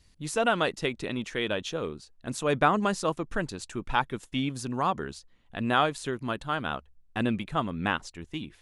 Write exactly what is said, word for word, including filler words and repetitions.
You said I might take to any trade I chose, and so I bound myself apprentice to a pack of thieves and robbers, and now I've served my time out, and am become a master thief.